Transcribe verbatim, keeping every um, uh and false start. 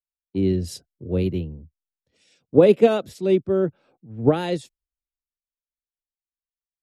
is waiting. Wake up, sleeper. Rise